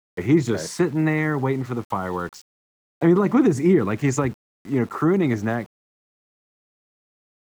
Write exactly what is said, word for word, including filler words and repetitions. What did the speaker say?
He's just okay. sitting there waiting for the fireworks. I mean, like with his ear, like he's like, you know, crooning his neck.